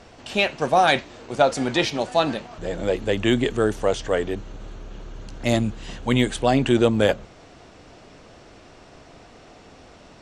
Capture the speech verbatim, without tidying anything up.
can't provide without some additional funding. They, they, they do get very frustrated. And when you explain to them that